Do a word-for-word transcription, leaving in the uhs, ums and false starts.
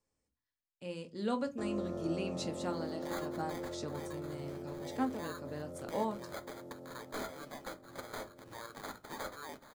לא בתנאים רגילים שאפשר ללכת לבנק כשרוצים לקחת משכנתא ולקבל הצעות.